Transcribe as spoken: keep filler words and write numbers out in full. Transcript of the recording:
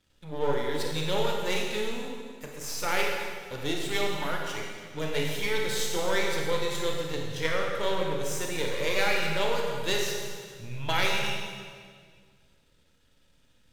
warriors, and you know what they do at the sight of Israel marching? When they hear the stories of what Israel did in Jericho and in the city of Ai, you know what this mighty